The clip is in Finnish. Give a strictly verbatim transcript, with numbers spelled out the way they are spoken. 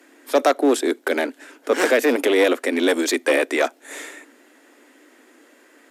sata kuusikymmentäyksi. Totta kai siinäkin oli Elfgenin levysiteet ja